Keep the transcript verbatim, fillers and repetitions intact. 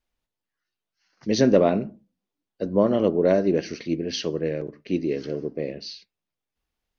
Més endavant, Edmond elaborà diversos llibres sobre orquídies europees.